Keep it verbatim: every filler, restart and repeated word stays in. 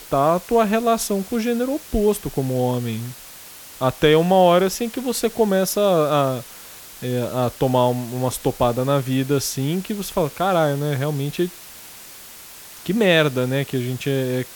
tato a relação com o gênero oposto como homem. Até uma hora assim que você começa a, a, a tomar umas topadas na vida assim, que você fala, caralho, né, realmente que merda, né, que a gente é,